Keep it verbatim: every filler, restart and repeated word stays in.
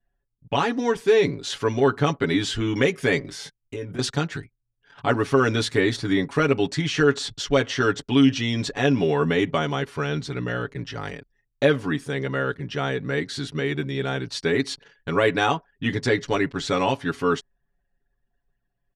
Buy more things from more companies who make things in this country. I refer in this case to the incredible t-shirts, sweatshirts, blue jeans, and more made by my friends at American Giant. Everything American Giant makes is made in the United States. And right now, you can take twenty percent off your first